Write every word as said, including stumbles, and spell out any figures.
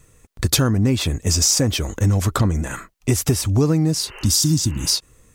Determination is essential in overcoming them. It's this willingness, decisiveness,